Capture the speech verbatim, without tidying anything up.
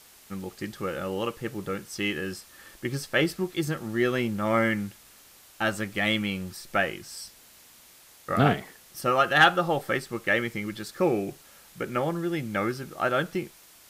and looked into it. A lot of people don't see it as, because Facebook isn't really known as a gaming space, right? No. So like they have the whole Facebook gaming thing, which is cool, but no one really knows it. I don't think